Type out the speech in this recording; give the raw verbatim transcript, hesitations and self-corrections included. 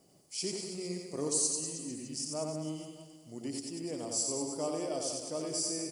Všichni prostí i významní mu dychtivě naslouchali a říkali si,